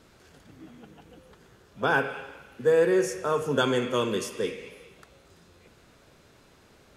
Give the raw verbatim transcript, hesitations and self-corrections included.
But there is a fundamental mistake.